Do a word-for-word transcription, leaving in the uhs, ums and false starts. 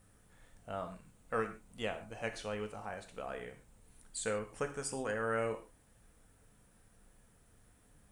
um, or yeah, the hex value with the highest value. So click this little arrow